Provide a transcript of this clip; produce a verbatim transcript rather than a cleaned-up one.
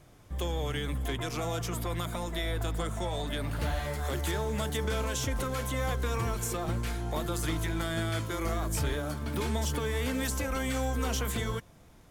Ты держала чувства на халде, это твой холдинг. Хотел на тебя рассчитывать и опираться. Подозрительная операция. Думал, что я инвестирую в наше фьючер.